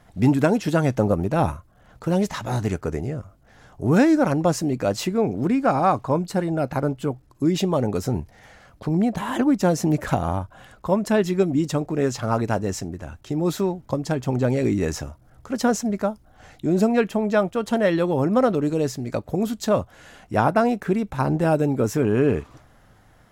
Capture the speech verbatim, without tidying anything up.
민주당이 주장했던 겁니다. 그 당시 다 받아들였거든요. 왜 이걸 안 받습니까? 지금 우리가 검찰이나 다른 쪽 의심하는 것은 국민이 다 알고 있지 않습니까? 검찰 지금 이 정권에서 장악이 다 됐습니다. 김호수 검찰총장에 의해서. 그렇지 않습니까? 윤석열 총장 쫓아내려고 얼마나 노력을 했습니까? 공수처 야당이 그리 반대하던 것을